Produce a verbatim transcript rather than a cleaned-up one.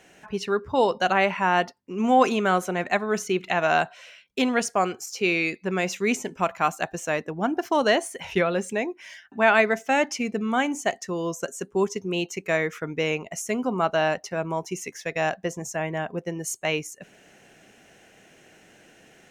happy to report that I had more emails than I've ever received ever in response to the most recent podcast episode, the one before this, if you're listening, where I referred to the mindset tools that supported me to go from being a single mother to a multi six-figure business owner within the space of